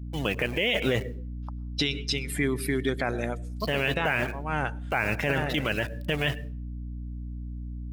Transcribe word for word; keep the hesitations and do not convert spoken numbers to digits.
เหมือนกันเด้เลยจริงจริงฟิลฟิลเดียวกันเลยครับใช่ไหมต่างเพราะว่าต่างแค่น้ำจิ้มอ่ะนะใช่ไหม